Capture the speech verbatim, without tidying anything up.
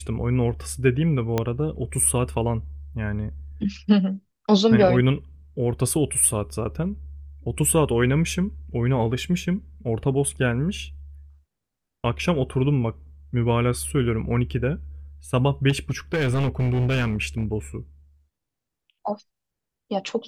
Oyunun ortası dediğim de bu arada otuz saat falan. Yani Uzun bir hani oyun. oyunun ortası otuz saat zaten. otuz saat oynamışım. Oyuna alışmışım. Orta boss gelmiş. Akşam oturdum bak. Mübalağası söylüyorum on ikide. Sabah beş buçukta ezan okunduğunda yenmiştim boss'u. Of. Ya çok